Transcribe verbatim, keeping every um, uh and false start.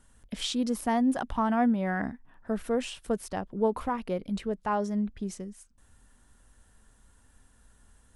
If she descends upon our mirror, her first footstep will crack it into a thousand pieces.